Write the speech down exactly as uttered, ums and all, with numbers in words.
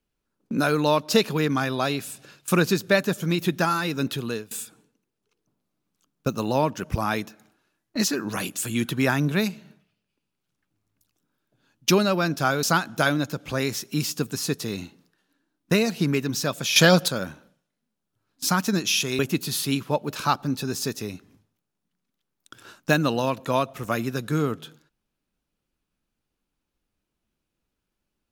Now, Lord, take away my life, for it is better for me to die than to live." But the Lord replied, "Is it right for you to be angry?" Jonah went out, sat down at a place east of the city. There he made himself a shelter, sat in its shade, waited to see what would happen to the city. Then the Lord God provided a gourd.